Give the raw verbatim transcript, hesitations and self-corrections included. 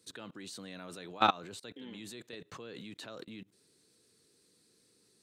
Gump recently, and I was like, wow, just like the music they put, you tell you